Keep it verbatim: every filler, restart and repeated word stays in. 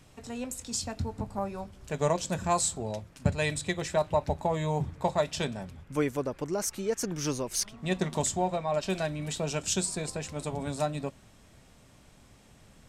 Betlejemskie światło pokoju. Tegoroczne hasło Betlejemskiego Światła Pokoju: kochaj czynem. Wojewoda podlaski Jacek Brzozowski. Nie tylko słowem, ale czynem i myślę, że wszyscy jesteśmy zobowiązani do